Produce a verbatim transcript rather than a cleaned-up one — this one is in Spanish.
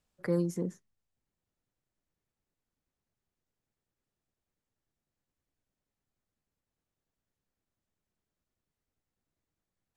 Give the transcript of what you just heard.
¿Qué dices?